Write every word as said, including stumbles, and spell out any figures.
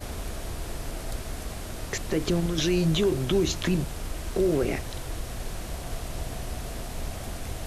Кстати, он уже идет, дождь, ты ковая.